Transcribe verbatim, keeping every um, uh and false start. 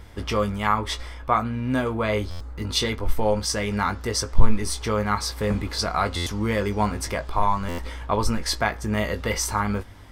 to join the house, but I'm no way in shape or form saying that I'm disappointed to join Asafin, because I just really wanted to get partnered. I wasn't expecting it at this time of